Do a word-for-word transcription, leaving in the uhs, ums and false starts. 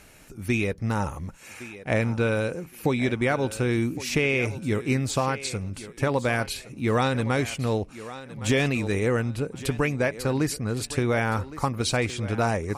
Vietnam. And uh, for you to be able to share your insights and tell about your own emotional journey there, and to bring that to listeners to our conversation today.